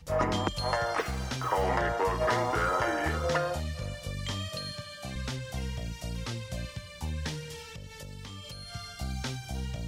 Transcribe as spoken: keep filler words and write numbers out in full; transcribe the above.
Call me fucking daddy.